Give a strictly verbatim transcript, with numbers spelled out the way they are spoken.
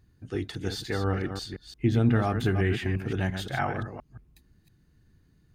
to the steroids. He's under observation for the next hour.